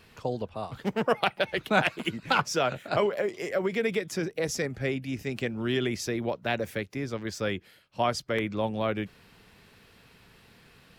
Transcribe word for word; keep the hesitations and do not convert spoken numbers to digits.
Calder Park. Right, okay. So are, are we going to get to S M P, do you think, and really see what that effect is? Obviously, high-speed, long-loaded